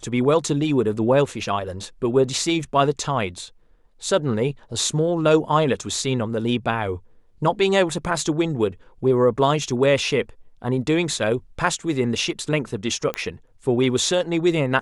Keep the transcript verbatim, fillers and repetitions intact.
to be well to leeward of the Whalefish Islands, but were deceived by the tides. Suddenly, a small low islet was seen on the lee bow. Not being able to pass to windward, we were obliged to wear ship, and in doing so, passed within the ship's length of destruction, for we were certainly within that